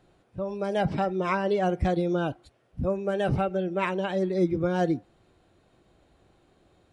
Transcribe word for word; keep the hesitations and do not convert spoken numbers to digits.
ثم نفهم معاني الكلمات، ثم نفهم المعنى الإجمالي.